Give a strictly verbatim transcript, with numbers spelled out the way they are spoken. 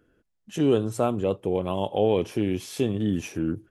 巨人山比较多，然后偶尔去信义区，